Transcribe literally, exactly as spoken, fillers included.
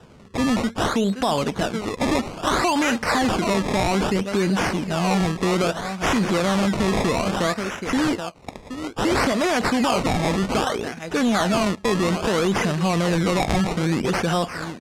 真的是粗暴的感觉，而且后面开始在加一些编曲，然后很多的细节慢慢推出来的时候，其实其实前面的粗暴感还是在的，就你好像被别人破了一层后，那个你都在安抚你的时候，